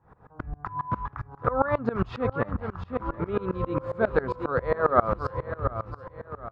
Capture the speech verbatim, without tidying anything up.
A random chicken, a random chicken, me needing feathers for arrows.